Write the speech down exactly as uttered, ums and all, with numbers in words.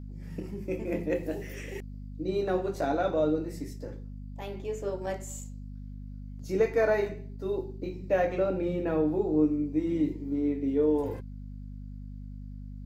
నీ నవ్వు చాలా బాగుంది sister. Thank you so much. చిలకర ఇత్తు tick talk లో నీ నవ్వు ఉంది వీడియో.